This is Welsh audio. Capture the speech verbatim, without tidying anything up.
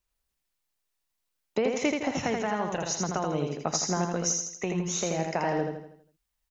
Beth fydd pethau fel dros Nadolig os nad oes dim lle ar gael?